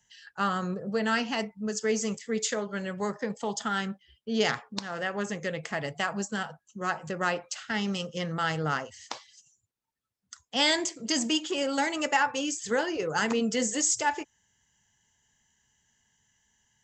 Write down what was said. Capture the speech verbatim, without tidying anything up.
Um, when I had was raising three children and working full time, yeah, no, that wasn't going to cut it. That was not right, the right timing in my life. And does bee learning about bees thrill you? I mean, does this stuff